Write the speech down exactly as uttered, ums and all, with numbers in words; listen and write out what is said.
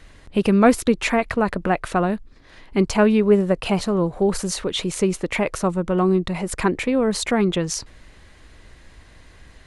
He can mostly track like a blackfellow, and tell you whether the cattle or horses which he sees the tracks of are belonging to his country or are strangers.